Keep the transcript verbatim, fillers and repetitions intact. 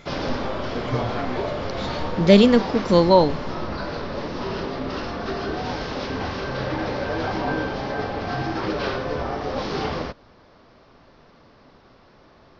Дарина кукла, лол.